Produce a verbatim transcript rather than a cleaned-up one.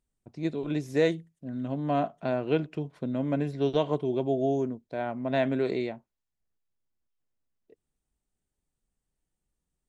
هتيجي تقول لي ازاي ان هم غلطوا في ان هم نزلوا ضغطوا وجابوا جون وبتاع، امال هيعملوا ايه يعني؟